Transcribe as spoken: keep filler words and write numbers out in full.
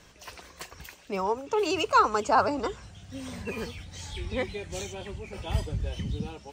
नहीं ओम तो नहीं भी काम मचा है ना।